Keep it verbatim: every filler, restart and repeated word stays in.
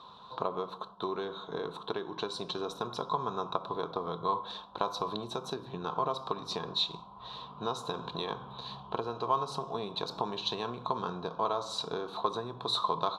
sprawy, w, których, w której uczestniczy zastępca komendanta powiatowego, pracownica cywilna oraz policjanci. Następnie prezentowane są ujęcia z pomieszczeniami komendy oraz wchodzenie po schodach